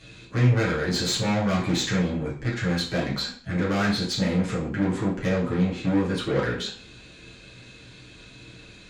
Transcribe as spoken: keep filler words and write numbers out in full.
Green River is a small rocky stream with picturesque banks and derives its name from the beautiful pale green hue of its waters.